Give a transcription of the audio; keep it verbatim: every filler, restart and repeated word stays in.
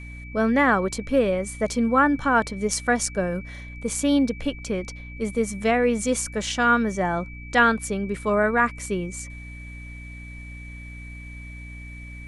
Well, now it appears that in one part of this fresco, the scene depicted is this very Ziska Charmazel dancing before Araxes.